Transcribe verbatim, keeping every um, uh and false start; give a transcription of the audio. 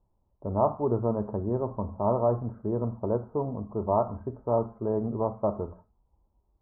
Danach wurde seine Karriere von zahlreichen schweren Verletzungen und privaten Schicksalsschlägen überschattet.